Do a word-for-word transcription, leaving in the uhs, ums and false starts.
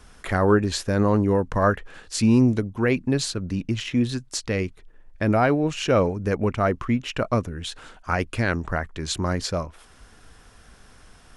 Cowardice then on your part, seeing the greatness of the issues at stake, and I will show that what I preach to others I can practice myself.